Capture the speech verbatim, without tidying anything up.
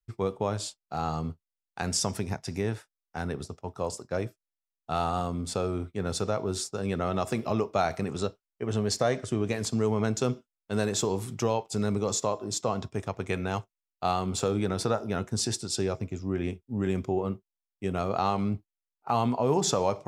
work-wise, um, and something had to give, and it was the podcast that gave. Um, so you know, so that was you know, and I think I look back, and it was a it was a mistake because we were getting some real momentum, and then it sort of dropped, and then we got start it's starting to pick up again now. Um, so you know, so that you know, consistency I think is really really important. You know, um, um, I also I